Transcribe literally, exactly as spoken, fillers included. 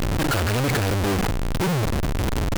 കടലിൽ കയറുമ്പോൾ